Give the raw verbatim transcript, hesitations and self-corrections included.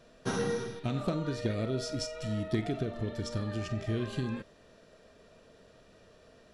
Anfang des Jahres ist die Decke der protestantischen Kirche